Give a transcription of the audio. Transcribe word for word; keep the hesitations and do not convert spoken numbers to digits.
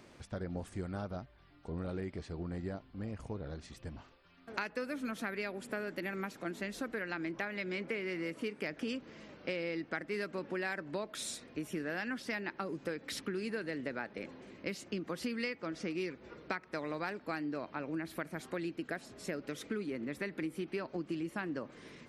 estar emocionada con una ley que, según ella, mejorará el sistema. A todos nos habría gustado tener más consenso, pero lamentablemente he de decir que aquí el Partido Popular, Vox y Ciudadanos se han autoexcluido del debate. Es imposible conseguir pacto global cuando algunas fuerzas políticas se autoexcluyen desde el principio, utilizando